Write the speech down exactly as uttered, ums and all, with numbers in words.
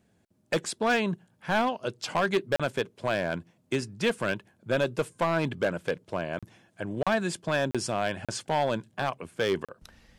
Explain how a target benefit plan is different than a defined benefit plan and why this plan design has fallen out of favor.